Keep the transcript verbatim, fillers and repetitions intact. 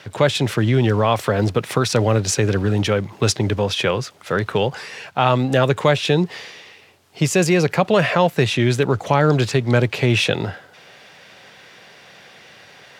A question for you and your Raw friends, but first I wanted to say that I really enjoyed listening to both shows. Very cool. Um, now the question, he says he has a couple of health issues that require him to take medication.